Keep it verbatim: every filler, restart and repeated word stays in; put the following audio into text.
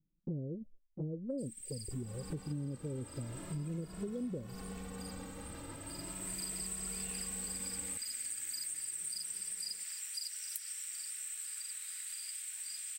"No, I won't," said Pierre, pushing on the thermostat and went up to the window.